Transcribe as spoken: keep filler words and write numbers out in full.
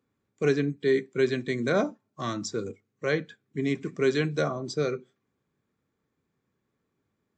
present, presenting the answer, right? We need to present the answer